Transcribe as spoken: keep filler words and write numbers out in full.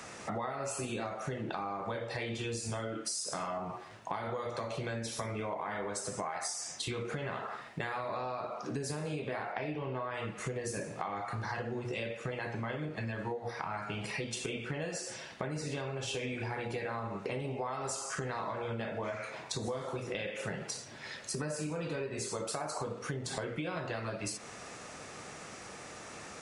wirelessly uh, print uh, web pages, notes, um, iWork documents from your iOS device to your printer. Now, uh, there's only about eight or nine printers that are compatible with AirPrint at the moment, and they're all, I think, H V printers. But in this video, I'm going to show you how to get um, any wireless printer on your network to work with AirPrint. So basically, you want to go to this website. It's called Printopia, and download this.